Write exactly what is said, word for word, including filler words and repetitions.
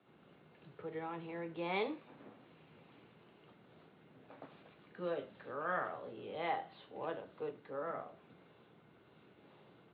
Put it on here again. Good girl, yes, what a good girl.